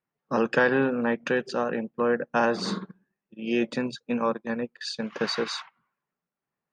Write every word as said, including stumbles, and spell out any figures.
Alkyl nitrates are employed as reagents in organic synthesis.